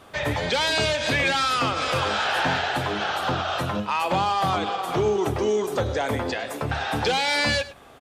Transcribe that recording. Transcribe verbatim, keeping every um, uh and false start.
जय श्री राम आवाज दूर दूर तक जानी चाहिए। जय